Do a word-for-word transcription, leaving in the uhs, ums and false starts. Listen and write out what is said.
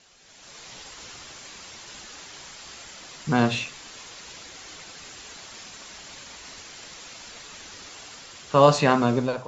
ماشي. خلاص يا عم هجيب لك